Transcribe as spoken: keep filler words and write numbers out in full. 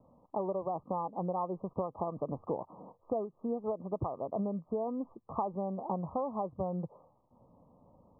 a little restaurant, and then all these historic homes and the school. So she has rented an apartment. And then Jim's cousin and her husband